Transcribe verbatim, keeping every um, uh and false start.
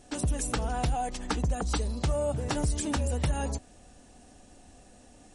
Just twist my heart, you touch and go, no strings attached.